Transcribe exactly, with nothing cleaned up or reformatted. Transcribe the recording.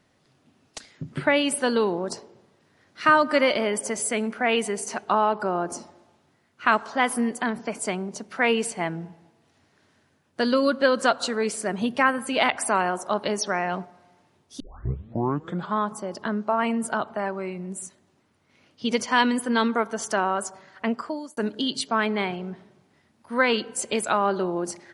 Praise the Lord. How good it is to sing praises to our God. How pleasant and fitting to praise him. The Lord builds up Jerusalem. He gathers the exiles of Israel. He is broken-hearted and binds up their wounds. He determines the number of the stars and calls them each by name. Great is our Lord